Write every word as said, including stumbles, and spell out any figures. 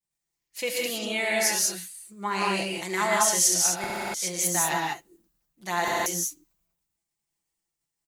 fifteen years of my analysis of it is that that is